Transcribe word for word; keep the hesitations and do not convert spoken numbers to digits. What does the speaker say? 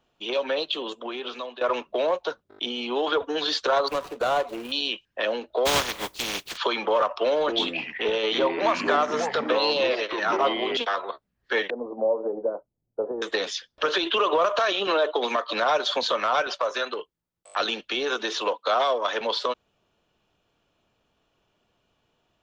E realmente os bueiros não deram conta e houve alguns estragos na cidade. Aí, é, um córrego que, que foi embora a ponte é, e algumas casas também é, alagou de água. Perdemos os móveis aí da, da residência. A prefeitura agora está indo, né, com os maquinários, funcionários, fazendo a limpeza desse local, a remoção